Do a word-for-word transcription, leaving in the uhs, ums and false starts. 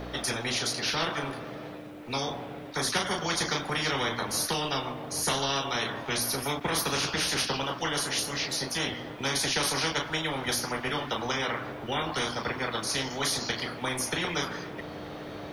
динамический шардинг. Ну, то есть как вы будете конкурировать там с Тоном, с Соланой? То есть вы просто даже пишете, что монополия существующих сетей, но и сейчас уже как минимум, если мы берем там Layer один, то их, например, там семь-восемь таких мейнстримных,